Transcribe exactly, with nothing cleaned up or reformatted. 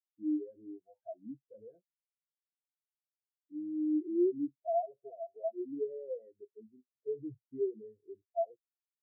que era o vocalista, né? E ele fala, pô, agora ele é, depois ele se converteu, né? Ele fala